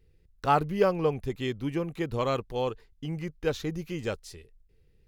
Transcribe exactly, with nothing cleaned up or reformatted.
কার্বি আংলং থেকে দুজনকে ধরার পর ইঙ্গিতটা সেদিকেই যাচ্ছে